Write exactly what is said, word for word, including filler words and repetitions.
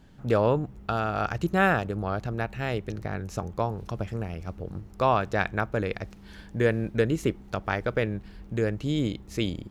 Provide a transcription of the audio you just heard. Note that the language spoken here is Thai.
เดี๋ยวเอ่ออาทิตย์หน้าเดี๋ยวหมอทำนัดให้เป็นการส่องกล้องเข้าไปข้างในครับผมก็จะนับไปเลยเดือนเดือนที่สิบต่อไปก็เป็นเดือนที่สี่